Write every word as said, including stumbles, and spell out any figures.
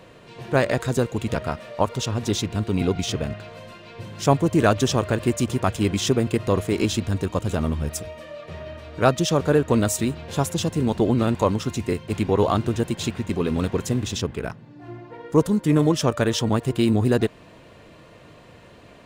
প্রায় এক হাজার কোটি টাকা অর্থ সাহায্যের সিদ্ধান্ত নিল বিশ্বব্যাংক। সম্প্রতি রাজ্য সরকারকে চিঠি পাঠিয়ে বিশ্বব্যাংকের তরফে এই সিদ্ধান্তের কথা জানানো হয়েছে। রাজ্য সরকারের কন্যাশ্রী, স্বাস্থ্যসাথীর মতো উন্নয়ন কর্মসূচিতে এটি বড় আন্তর্জাতিক স্বীকৃতি বলে মনে করেছেন বিশেষজ্ঞরা। প্রথম তৃণমূল সরকারের সময় থেকেই মহিলাদের